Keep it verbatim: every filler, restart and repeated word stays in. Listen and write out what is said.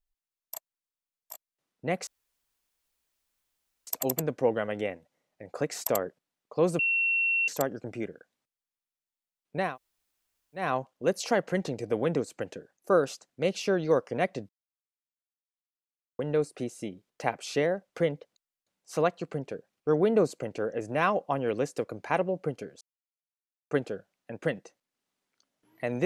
Next, open the program again and click Start. Close the Start your computer. Now, now let's try printing to the Windows printer. First, make sure you are connected to Windows P C. Tap Share, Print, select your printer. Your Windows printer is now on your list of compatible printers. Printer and print. And this